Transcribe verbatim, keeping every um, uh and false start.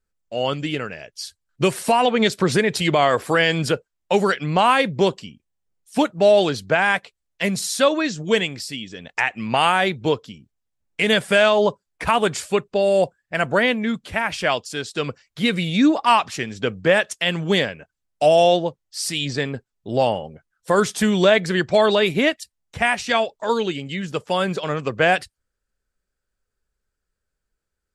on the internet. The following is presented to you by our friends over at MyBookie. Football is back, and so is winning season at MyBookie. N F L, college football, and a brand new cash-out system give you options to bet and win all season long. First two legs of your parlay hit, cash out early and use the funds on another bet.